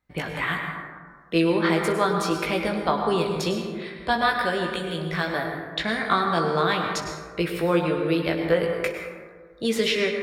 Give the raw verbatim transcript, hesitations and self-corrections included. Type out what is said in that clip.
表达，比如孩子忘记开灯保护眼睛，爸妈可以叮咛他们 Turn on the light before you read a book， 意思是